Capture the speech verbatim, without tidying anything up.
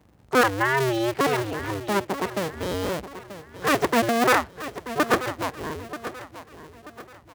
ก่อนหน้านี้ก็ยังเห็นทำตัวปกติดีอาจจะไปดูค่ะ